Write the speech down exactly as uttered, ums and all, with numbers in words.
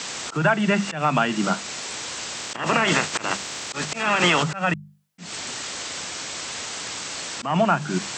下り列車が参ります。危ないですから内側にお下がり。まもなく